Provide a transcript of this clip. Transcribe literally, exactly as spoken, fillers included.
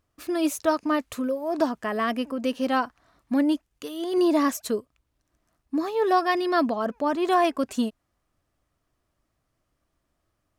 आफ्नो स्टकमा ठुलो धक्का लागेको देखेर म निकै निराश छु। म यो लगानीमा भर परिरहेको थिएँ।